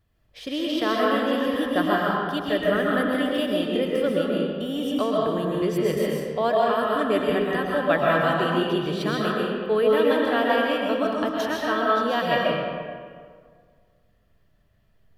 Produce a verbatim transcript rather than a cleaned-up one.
श्री शाह ने यह भी कहा कि प्रधानमंत्री के नेतृत्व में ईज ऑफ डूइंग बिजनेस और आत्मनिर्भरता को बढ़ावा देने की दिशा में कोयला मंत्रालय ने बहुत अच्छा काम किया है।